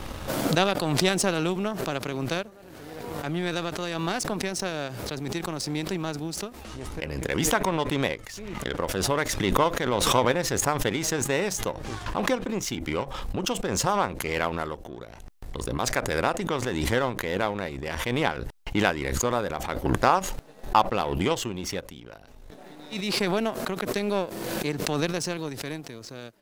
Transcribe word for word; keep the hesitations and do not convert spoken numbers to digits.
Daba confianza al alumno para preguntar. A mí me daba todavía más confianza transmitir conocimiento y más gusto. En entrevista con Notimex, el profesor explicó que los jóvenes están felices de esto, aunque al principio muchos pensaban que era una locura. Los demás catedráticos le dijeron que era una idea genial y la directora de la facultad aplaudió su iniciativa. Y dije, bueno, creo que tengo el poder de hacer algo diferente, o sea...